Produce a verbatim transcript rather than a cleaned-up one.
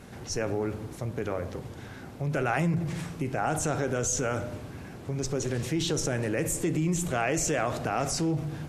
sehr wohl von Bedeutung. Und allein die Tatsache, dass Bundespräsident Fischer seine letzte Dienstreise auch dazu